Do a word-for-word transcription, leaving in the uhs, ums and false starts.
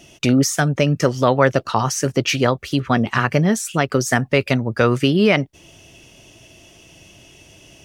do something to lower the cost of the G L P one agonists like Ozempic and Wegovy. And